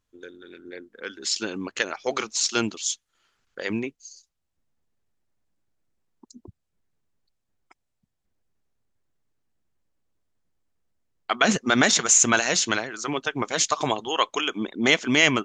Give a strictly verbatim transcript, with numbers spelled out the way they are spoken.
ال- ال- ال- ال- السل- المكان حجرة السلندرز. فاهمني؟ بس ما ماشي، بس ما لهاش ما لهاش زي ما قلت لك، ما فيهاش طاقه مهدوره كل م- مية في المية من